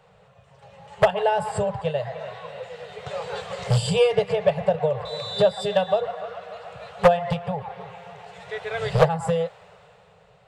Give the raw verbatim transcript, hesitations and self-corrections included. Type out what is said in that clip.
पहला शॉट केले, ये देखे बेहतर गोल जर्सी नंबर बाईस। यहाँ से